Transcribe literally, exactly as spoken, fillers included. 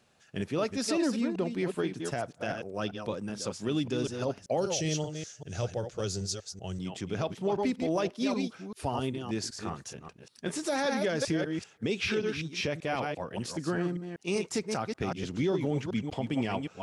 And if you like this interview, don't be afraid to tap that like button. That stuff really does help our channel and help our presence on YouTube. It helps more people like you find this content. And since I have you guys here, make sure that you check out our Instagram and TikTok pages. We are going to be pumping out